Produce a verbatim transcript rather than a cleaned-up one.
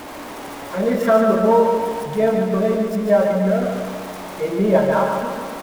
Alessandro Gherbreziano est né à Naples.